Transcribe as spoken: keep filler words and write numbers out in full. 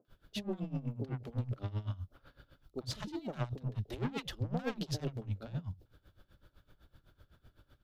신문을 보니까 그 사진이 나왔던데 되게 정말 기사를 보니까요.